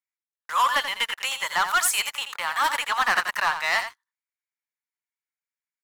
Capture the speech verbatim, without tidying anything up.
ரோட்ல நின்னுகிட்டு இந்த லவ்வர்ஸ் எதுக்கு இப்படி அநாகரிகமா நடந்துக்கிறாங்க?